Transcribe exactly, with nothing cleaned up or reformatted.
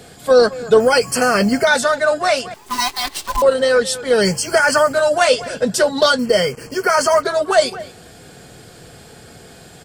for the right time. You guys aren't going to wait for that extraordinary experience. You guys aren't going to wait until Monday. You guys aren't going to wait